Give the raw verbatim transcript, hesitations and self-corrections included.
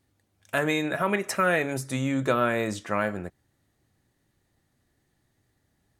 I mean, how many times do you guys drive in the